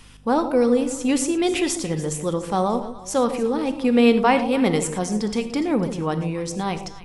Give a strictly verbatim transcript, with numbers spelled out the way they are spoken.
Well, girlies, you seem interested in this little fellow, so if you like, you may invite him and his cousin to take dinner with you on New Year's night.